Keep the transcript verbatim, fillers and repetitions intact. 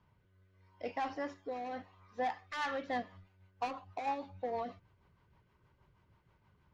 The capacity score is the average of all four.